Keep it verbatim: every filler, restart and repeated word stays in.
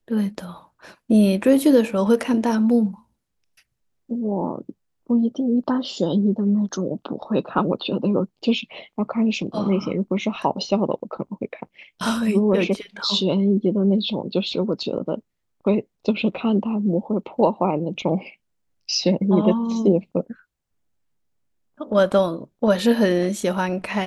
对的。你追剧的时候会看弹幕吗？我不一定，一般悬疑的那种我不会看，我觉得有就是要看是什么类型。哦，如果是好笑的，我可能会看，但是如果有是剧透。悬疑的那种，就是我觉得会就是看弹幕会破坏那种悬疑的气哦，氛。我懂，我是很喜欢看